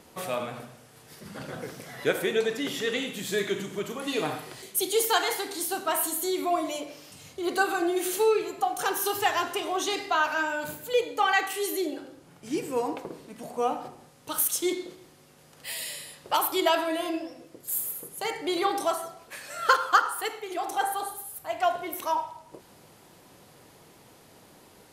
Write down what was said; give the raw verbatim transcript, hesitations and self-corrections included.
Femme. Café le petit chéri, tu sais que tout peut tout me dire. Si tu savais ce qui se passe ici, Yvon, il est, il est devenu fou, il est en train de se faire interroger par un flic dans la cuisine. Yvon? Mais pourquoi? Parce qu'il... Parce qu'il a volé sept millions trois cents... sept millions trois cent cinquante mille francs.